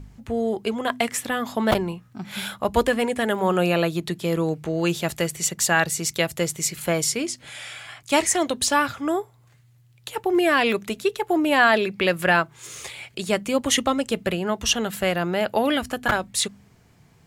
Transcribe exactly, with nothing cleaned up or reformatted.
που ήμουνα έξτρα αγχωμένη. Mm-hmm. Οπότε δεν ήταν μόνο η αλλαγή του καιρού που είχε αυτές τις εξάρσεις και αυτές τις υφέσεις. Και άρχισα να το ψάχνω και από μια άλλη οπτική και από μια άλλη πλευρά. Γιατί όπως είπαμε και πριν, όπως αναφέραμε, όλα αυτά τα ψυχολογικά